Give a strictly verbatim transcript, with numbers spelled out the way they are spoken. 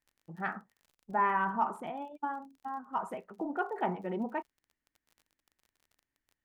chẳng hạn. Và họ sẽ, ơ, ơ, họ sẽ cung cấp tất cả những cái đấy một cách